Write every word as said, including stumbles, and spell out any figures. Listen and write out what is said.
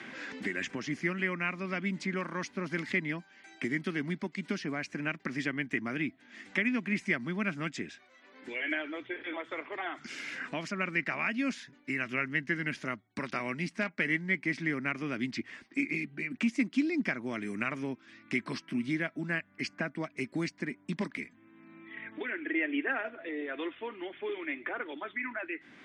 de la exposición Leonardo da Vinci, los rostros del genio, que dentro de muy poquito se va a estrenar precisamente en Madrid. Querido Cristian, muy buenas noches. Buenas noches, Master Arjona. Vamos a hablar de caballos y, naturalmente, de nuestra protagonista perenne, que es Leonardo da Vinci. Eh, eh, Cristian, ¿quién le encargó a Leonardo que construyera una estatua ecuestre y por qué? Bueno, en realidad, eh, Adolfo, no fue un encargo, más bien una decisión